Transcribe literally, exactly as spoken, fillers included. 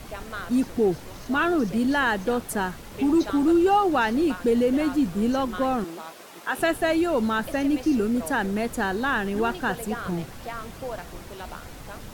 ipò márùndínláàádọ́ta kùrukùru yóò wà ní ìpele méjìdínlọ́gọ́rùn-ún. Afẹ́fẹ́ yóò máa fẹ́ ní kìlómítà mẹ́ta láàrin wákàtí kan.